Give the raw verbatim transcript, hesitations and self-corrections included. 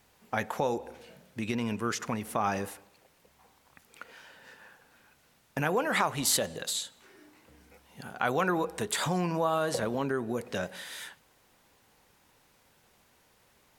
I quote, beginning in verse twenty-five, and I wonder how he said this. I wonder what the tone was. I wonder what the